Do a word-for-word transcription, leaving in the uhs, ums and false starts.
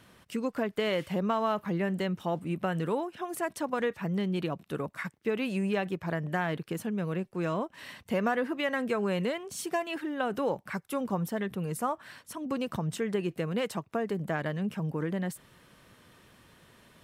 귀국할 때 대마와 관련된 법 위반으로 형사처벌을 받는 일이 없도록 각별히 유의하기 바란다 이렇게 설명을 했고요. 대마를 흡연한 경우에는 시간이 흘러도 각종 검사를 통해서 성분이 검출되기 때문에 적발된다라는 경고를 내놨습니다.